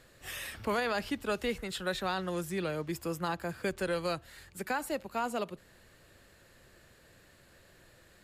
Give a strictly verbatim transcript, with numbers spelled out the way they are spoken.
Povejva, hitro tehnično reševalno vozilo je v bistvu znaka H T R V. Zakaj se je pokazala pot...